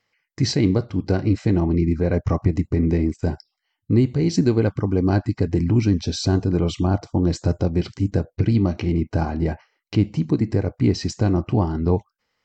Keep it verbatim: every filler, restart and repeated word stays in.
Ti sei imbattuta in fenomeni di vera e propria dipendenza. Nei paesi dove la problematica dell'uso incessante dello smartphone è stata avvertita prima che in Italia, che tipo di terapie si stanno attuando?